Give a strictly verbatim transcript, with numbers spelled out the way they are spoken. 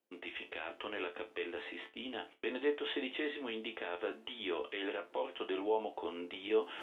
pontificato nella Cappella Sistina, Benedetto sedicesimo indicava Dio e il rapporto dell'uomo con Dio